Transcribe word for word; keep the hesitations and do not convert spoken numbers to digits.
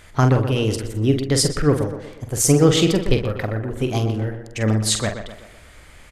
Hondo gazed with mute disapproval at the single sheet of paper covered with the angular German script.